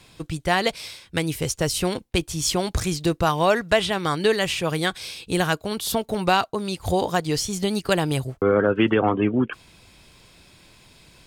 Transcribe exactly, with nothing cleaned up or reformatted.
Hôpital, manifestations, pétitions, prise de parole, Benjamin ne lâche rien. Il raconte son combat au micro Radio six de Nicolas Mérou. Euh, elle avait des rendez-vous.